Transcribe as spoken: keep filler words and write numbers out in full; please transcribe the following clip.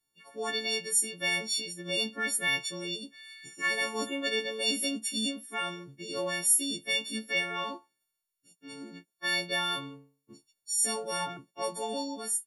coordinate this event. She's the main person actually. And I'm working with an amazing team from the O S C. Thank you, Pharaoh. And um, so um, our goal was